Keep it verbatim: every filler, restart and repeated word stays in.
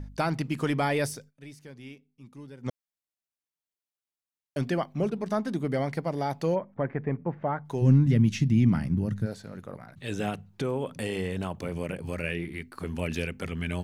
tanti piccoli bias rischiano di includere. È un tema molto importante di cui abbiamo anche parlato qualche tempo fa con gli amici di Mindwork, se non ricordo male. Esatto, e no, poi vorrei, vorrei coinvolgere perlomeno